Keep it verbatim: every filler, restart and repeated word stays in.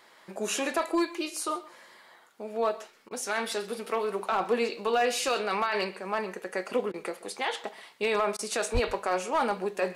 кушали такую пиццу. Вот. Мы с вами сейчас будем пробовать друг. А, были, была еще одна маленькая, маленькая такая кругленькая вкусняшка. Я ее вам сейчас не покажу, она будет